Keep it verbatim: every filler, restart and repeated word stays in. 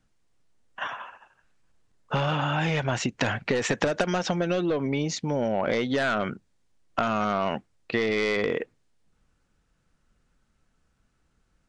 Ay, Amasita, que se trata más o menos lo mismo. Ella, ah, que